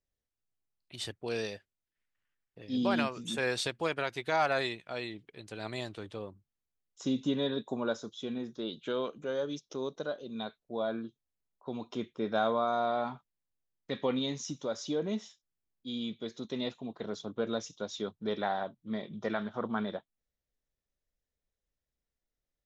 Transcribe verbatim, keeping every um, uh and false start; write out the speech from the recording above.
y se puede, eh, Y bueno, se, se puede practicar, hay, hay entrenamiento y todo. sí tiene como las opciones de, yo, yo había visto otra en la cual como que te daba, te ponía en situaciones y pues tú tenías como que resolver la situación de la, me- de la mejor manera.